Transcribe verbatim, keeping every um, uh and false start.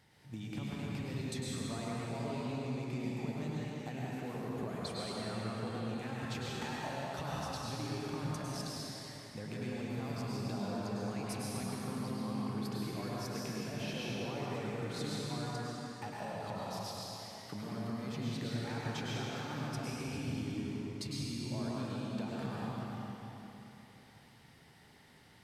The company committed to providing quality making equipment at an affordable price. Right now, they're holding the Aperture At All Costs video contest. They're giving away thousands of dollars in lights, microphones, and monitors to the artists that can best show why they pursue art at all costs. For more information, just go to aperture dot com. That's A P U T U R E dot com.